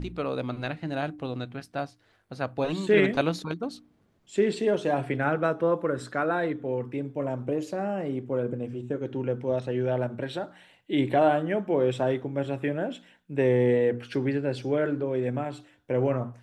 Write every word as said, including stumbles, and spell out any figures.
ti, pero de manera general, por donde tú estás, o sea, ¿pueden incrementar Sí, los sueldos? sí, sí, o sea, al final va todo por escala y por tiempo en la empresa y por el beneficio que tú le puedas ayudar a la empresa. Y cada año, pues hay conversaciones de subidas de sueldo y demás. Pero bueno,